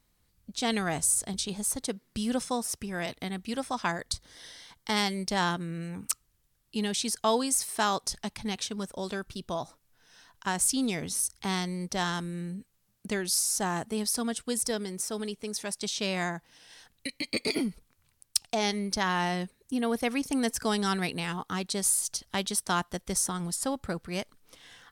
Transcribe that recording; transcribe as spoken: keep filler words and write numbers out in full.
generous, and she has such a beautiful spirit and a beautiful heart. And, um, you know, she's always felt a connection with older people, uh, seniors, and um, there's uh, they have so much wisdom and so many things for us to share. And, uh, you know, with everything that's going on right now, I just I just thought that this song was so appropriate.